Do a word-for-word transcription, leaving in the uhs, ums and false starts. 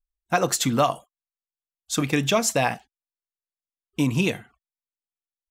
That looks too low. So we could adjust that in here.